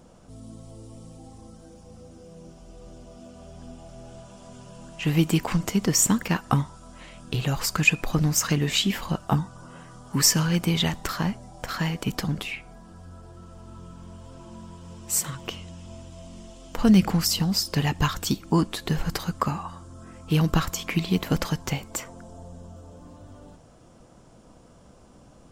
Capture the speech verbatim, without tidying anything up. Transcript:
Je vais décompter de cinq à un, et lorsque je prononcerai le chiffre un, vous serez déjà très très détendu. cinq. Prenez conscience de la partie haute de votre corps, et en particulier de votre tête.